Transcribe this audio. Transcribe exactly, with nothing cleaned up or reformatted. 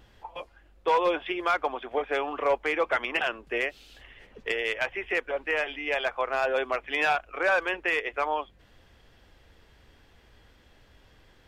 todo encima como si fuese un ropero caminante. Eh, así se plantea el día, la jornada de hoy, Marcelina. Realmente estamos